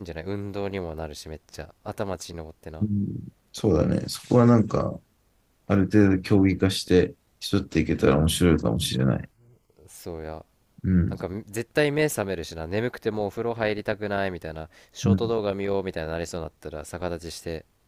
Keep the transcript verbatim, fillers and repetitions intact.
いんじゃない？運動にもなるし、めっちゃ。頭血登ってな。うん、そうだね。そこはなんか、ある程度競技化して競っていけたら面白いかもしれない。そうや。うん。なんか絶対目覚めるしな。眠くてもうお風呂入りたくないみたいな。ショート動画見ようみたいななりそうになったら逆立ちして。